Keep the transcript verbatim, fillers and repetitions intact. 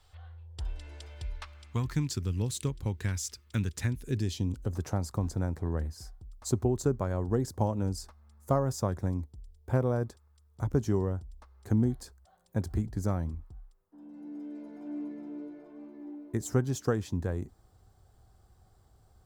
Welcome to the Lost Stop podcast and the tenth edition of the Transcontinental Race, supported by our race partners, Farah Cycling, Pedaled, Apajura, Komoot and Peak Design. Its registration date